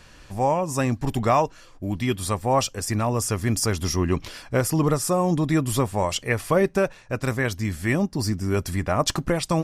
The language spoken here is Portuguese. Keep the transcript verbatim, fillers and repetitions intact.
Avós em Portugal, o Dia dos Avós assinala-se a vinte e seis de julho. A celebração do Dia dos Avós é feita através de eventos e de atividades que prestam